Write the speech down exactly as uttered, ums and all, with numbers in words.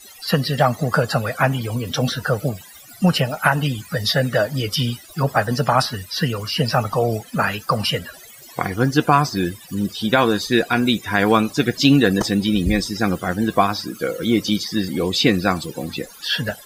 甚至让顾客成为安利永远忠实客户。目前安利本身的业绩有 百分之八十 是由线上的购物来贡献的。百分之八十， 你提到的是安利台湾这个惊人的成绩里面，事实上有 百分之八十 的业绩是由线上所贡献。是的。